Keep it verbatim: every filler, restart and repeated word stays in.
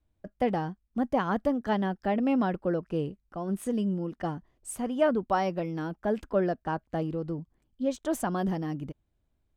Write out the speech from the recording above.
ಒತ್ತಡ ಮತ್ತೆ ಆತಂಕನ ಕಡ್ಮೆ ಮಾಡ್ಕೊಳೋಕೆ ಕೌನ್ಸೆಲಿಂಗ್ ಮೂಲ್ಕ ಸರ್ಯಾದ್ ಉಪಾಯಗಳ್ನ ಕಲ್ತ್ಕೊಳ್ಳೋಕ್ಕಾಗ್ತಾ ಇರೋದು ಎಷ್ಟೋ ಸಮಾಧಾನ ಆಗಿದೆ.